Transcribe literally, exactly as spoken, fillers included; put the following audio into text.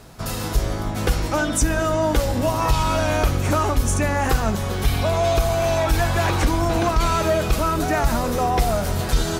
Until the water comes down. Oh, let that cool water come down, Lord.